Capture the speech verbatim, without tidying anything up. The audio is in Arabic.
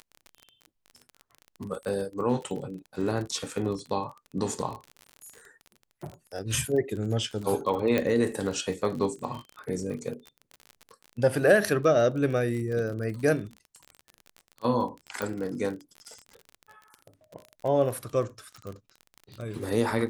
م- آه، مراته قال قال لها انت شايفاني ضفدع ضفدع، يعني مش فاكر المشهد او ده. او هي قالت انا شايفاك ضفدع، حاجه زي كده. ده في الاخر بقى قبل ما ي... ما يتجن. اه قبل ما يتجنن. اه انا افتكرت افتكرت. ايوه. ما هي حاجه